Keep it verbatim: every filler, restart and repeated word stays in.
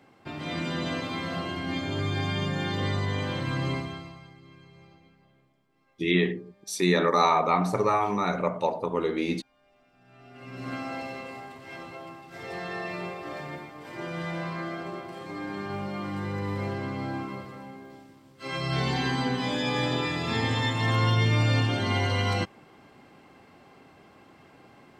Sì, sì, allora ad Amsterdam il rapporto con le bici.